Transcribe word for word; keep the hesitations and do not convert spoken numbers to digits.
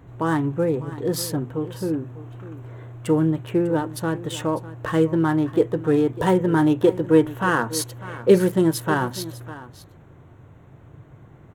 Buying bread is simple too. Join the queue outside the shop, pay the money, get the bread, pay the money, get the bread fast. Everything is fast.